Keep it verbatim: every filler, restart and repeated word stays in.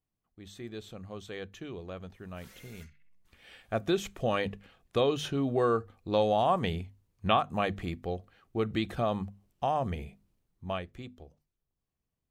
We see this in Hosea two, eleven through nineteen. At this point, those who were Lo-Ammi, not my people, would become Ammi, my people.